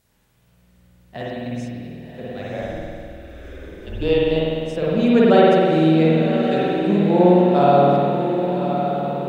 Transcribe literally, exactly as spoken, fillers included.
As you can see, put my graph. Good. So we would like to be the Google of